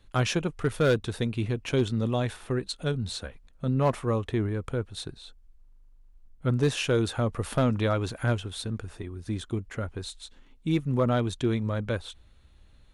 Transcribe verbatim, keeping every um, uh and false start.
I should have preferred to think he had chosen the life for its own sake, and not for ulterior purposes. And this shows how profoundly I was out of sympathy with these good Trappists, even when I was doing my best